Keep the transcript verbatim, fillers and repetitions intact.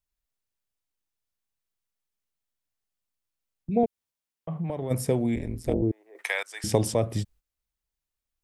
مو مرة نسوي نسوي هيك زي صلصات.